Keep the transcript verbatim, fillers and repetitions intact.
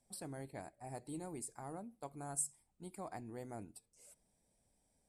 North America, I had dinner with Aaron, Douglas, Nico and Raymond.